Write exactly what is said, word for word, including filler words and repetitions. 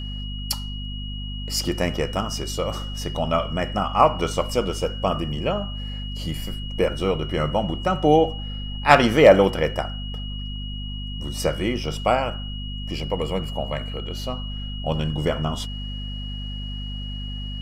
Ce qui est inquiétant, c'est ça, c'est qu'on a maintenant hâte de sortir de cette pandémie-là, qui perdure depuis un bon bout de temps, pour arriver à l'autre étape. Vous le savez, j'espère, puis je n'ai pas besoin de vous convaincre de ça, on a une gouvernance